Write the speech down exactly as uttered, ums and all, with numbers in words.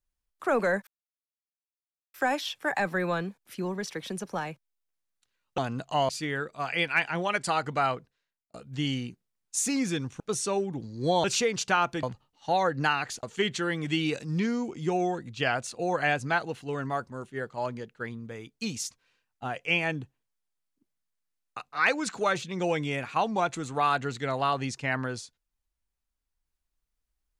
Kroger. Fresh for everyone. Fuel restrictions apply. On us here, uh, and I, I want to talk about uh, the season for episode one. Let's change topic of Hard Knocks, uh, featuring the New York Jets, or as Matt LaFleur and Mark Murphy are calling it, Green Bay East. Uh, and I was questioning going in, how much was Rodgers going to allow these cameras